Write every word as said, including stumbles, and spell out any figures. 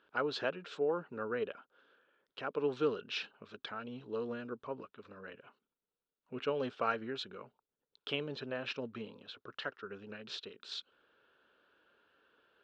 I was headed for Nareda, capital village of the tiny lowland republic of Nareda, which only five years ago came into national being as a protectorate of the United States.